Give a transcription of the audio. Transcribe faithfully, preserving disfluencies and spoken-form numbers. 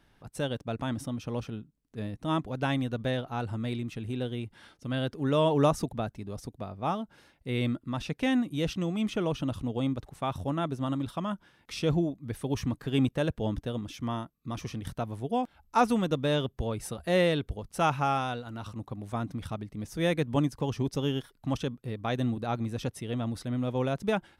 עצרת ב-אלפיים עשרים ושלוש של טראמפ, הוא עדיין ידבר על המיילים של הילרי. זאת אומרת, הוא לא, הוא לא עסוק בעתיד, הוא עסוק בעבר. מה שכן, יש נאומים שלו שאנחנו רואים בתקופה האחרונה, בזמן המלחמה, כשהוא בפירוש מקריא מטלפרומפטר, משמע משהו שנכתב עבורו, אז הוא מדבר פרו-ישראל, פרו-צהל, אנחנו כמובן תמיכה בלתי מסויגת. בוא נזכור שהוא צריך, כמו שביידן מודאג מזה שהצעירים והמוסלמים לא יבואו להצביע,